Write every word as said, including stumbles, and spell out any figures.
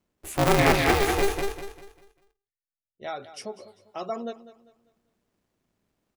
sorun yaşıyoruz. Ya çok adamlar